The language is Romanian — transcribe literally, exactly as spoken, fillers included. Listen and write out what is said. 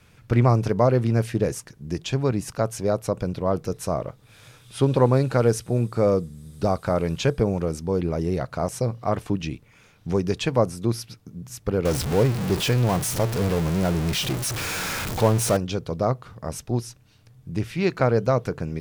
Prima întrebare vine firesc. De ce vă riscați viața pentru altă țară? Sunt români care spun că dacă ar începe un război la ei acasă, ar fugi. Voi de ce v-ați dus spre război? De ce nu ați stat în România liniștiți? Constantin Getodac a spus: de fiecare dată când mi